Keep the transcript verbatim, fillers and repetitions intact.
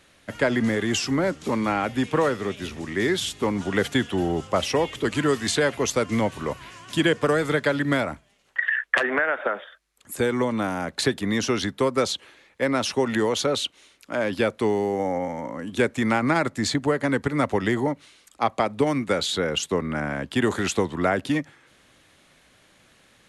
Καλημερίσουμε τον Αντιπρόεδρο της Βουλής, τον βουλευτή του ΠΑΣΟΚ, τον κύριο Οδυσσέα Κωνσταντινόπουλο. Κύριε Πρόεδρε, καλημέρα. Καλημέρα σας. Θέλω να ξεκινήσω ζητώντας ένα σχόλιο σας ε, για, το, για την ανάρτηση που έκανε πριν από λίγο, απαντώντας στον ε, κύριο Χριστοδουλάκη,